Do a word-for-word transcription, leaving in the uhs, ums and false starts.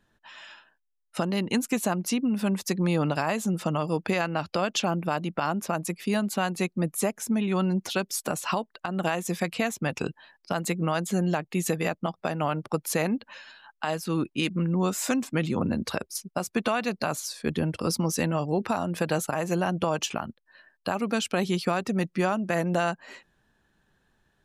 Von den insgesamt siebenundfünfzig Millionen Reisen von Europäern nach Deutschland war die Bahn zwanzig vierundzwanzig mit sechs Millionen Trips das Hauptanreiseverkehrsmittel. zwanzig neunzehn lag dieser Wert noch bei neun Prozent, also eben nur fünf Millionen Trips. Was bedeutet das für den Tourismus in Europa und für das Reiseland Deutschland? Darüber spreche ich heute mit Björn Bender.